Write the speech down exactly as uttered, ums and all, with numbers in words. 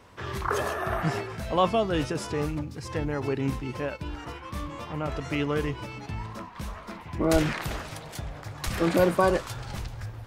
I love how they just stand stand there waiting to be hit. I'm not the bee lady. Run. Don't try to fight it.